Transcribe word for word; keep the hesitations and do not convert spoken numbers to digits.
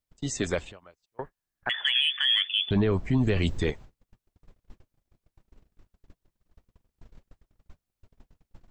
Si ces affirmations ne tenaient aucune vérité.